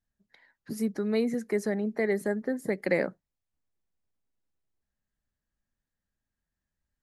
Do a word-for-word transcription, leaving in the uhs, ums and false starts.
Pues si tú me dices que son interesantes, te creo.